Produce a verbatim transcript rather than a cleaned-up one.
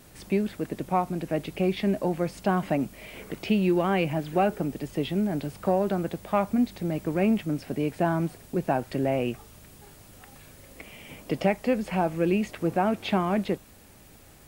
dispute with the Department of Education over staffing. The T U I has welcomed the decision and has called on the department to make arrangements for the exams without delay. Detectives have released without charge